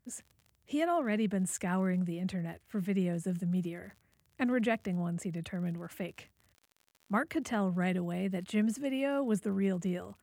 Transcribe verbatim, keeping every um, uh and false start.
He had already been scouring the internet for videos of the meteor, and rejecting ones he determined were fake. Mark could tell right away that Jim's video was the real deal,